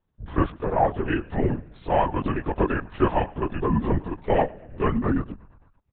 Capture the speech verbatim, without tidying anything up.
भ्रष्टराजनेभ्यों सार्वजनिकपदेभ्यः प्रतिबन्धं कृत्वा दण्डयत्।